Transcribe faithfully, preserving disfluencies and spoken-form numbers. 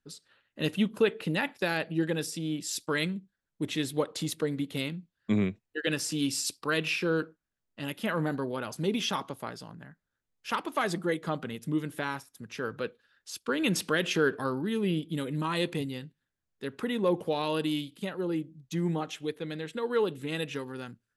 And if you click connect that, you're going to see Spring, which is what Teespring became. Mm-hmm. You're going to see Spreadshirt, and I can't remember what else. Maybe Shopify's on there. Shopify is a great company. It's moving fast. It's mature. But Spring and Spreadshirt are really, you know, in my opinion, they're pretty low quality. You can't really do much with them, and there's no real advantage over them